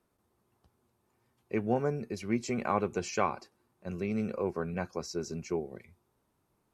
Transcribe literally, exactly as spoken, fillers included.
A woman is reaching out of the shot and leaning over necklaces and jewelry.